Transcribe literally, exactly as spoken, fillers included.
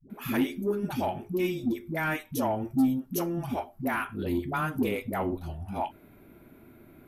喺觀塘基業街撞見中學隔離班嘅舊同學